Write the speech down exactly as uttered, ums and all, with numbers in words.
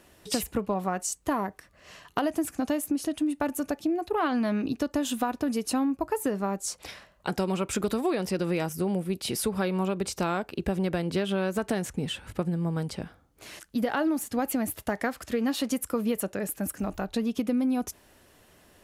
Chcę spróbować, tak. Ale tęsknota jest, myślę, czymś bardzo takim naturalnym i to też warto dzieciom pokazywać. A to może przygotowując je do wyjazdu mówić, słuchaj, może być tak i pewnie będzie, że zatęsknisz w pewnym momencie. Idealną sytuacją jest taka, w której nasze dziecko wie, co to jest tęsknota, czyli kiedy my nie od...